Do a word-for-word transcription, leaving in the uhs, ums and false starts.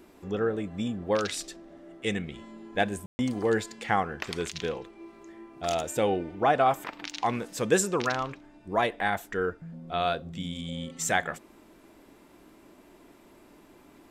literally the worst enemy. That is the worst counter to this build. Uh, so right off on the, so this is the round right after uh, the sacrifice.